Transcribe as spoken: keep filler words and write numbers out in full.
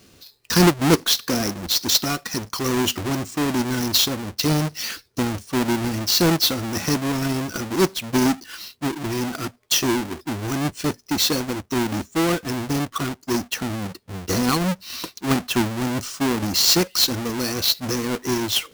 kind of mixed guidance. The stock had closed one forty-nine seventeen, down forty-nine cents on the headline of its beat. It ran up to one fifty-seven thirty-four and then promptly turned down, went to one forty-six, and the last there is